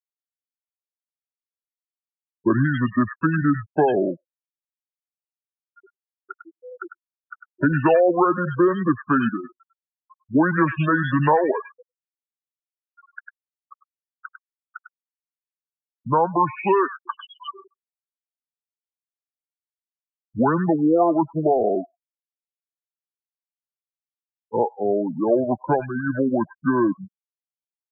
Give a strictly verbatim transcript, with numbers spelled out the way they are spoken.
But he's a defeated foe. He's already been defeated. We just need to know it. Number six. Win the war with love. Uh-oh, you overcome evil with good.